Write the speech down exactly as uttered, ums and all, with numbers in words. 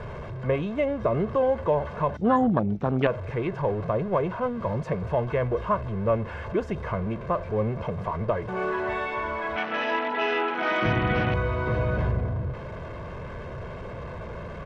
美英等多國及歐盟近日企圖詆毀香港情況嘅抹黑言論，表示強烈不滿同反對。